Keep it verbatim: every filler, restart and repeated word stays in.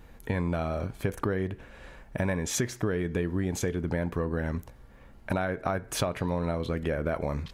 in uh, fifth grade. And then in sixth grade, they reinstated the band program. And I, I saw trombone and I was like, yeah, that one.